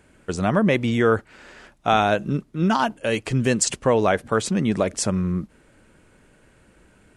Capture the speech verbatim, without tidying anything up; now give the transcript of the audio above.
number. Maybe you're uh, n- not a convinced pro-life person and you'd like some